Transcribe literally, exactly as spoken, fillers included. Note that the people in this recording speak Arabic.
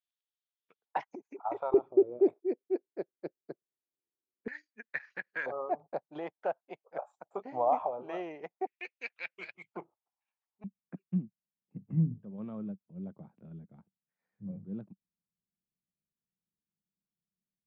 عشرة في المية. آه. ليه طيب؟ حسيتك موحّد بقى. ليه؟ طب هو أنا أقول لك أقول لك واحدة، أقول لك واحدة. إمم. بيقول لك